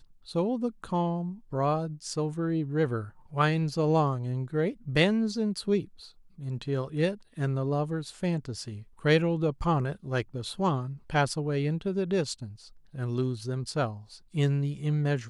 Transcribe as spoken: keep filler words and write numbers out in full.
So the calm, broad, silvery river winds along in great bends and sweeps, until it and the lover's fantasy, cradled upon it like the swan, pass away into the distance and lose themselves in the immeasurable.